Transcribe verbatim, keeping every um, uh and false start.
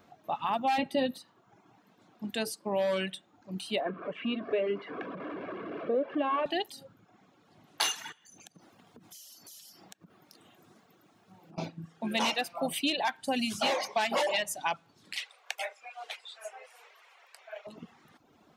bearbeitet, runterscrollt und hier ein Profilbild hochladet. Und wenn ihr das Profil aktualisiert, speichert er es ab.